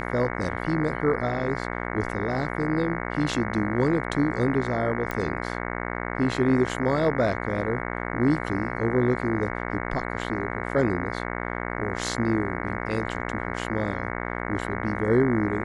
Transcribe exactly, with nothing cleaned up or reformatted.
felt that if he met her eyes with the laugh in them, he should do one of two undesirable things. He should either smile back at her, weakly overlooking the hypocrisy of her friendliness, or sneer in answer to her smile, which would be very rude and